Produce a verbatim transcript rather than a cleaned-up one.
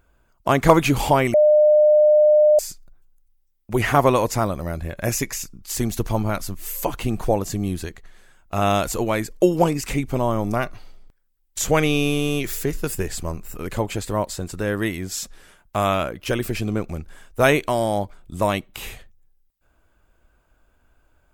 I encourage you highly. We have a lot of talent around here. Essex seems to pump out some fucking quality music. Uh, so always, always keep an eye on that. twenty-fifth of this month at the Colchester Arts Centre, there is uh, Jellyfish and the Milkman. They are like